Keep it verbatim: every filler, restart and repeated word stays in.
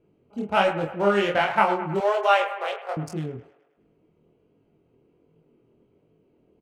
occupied with worry about how your life might come to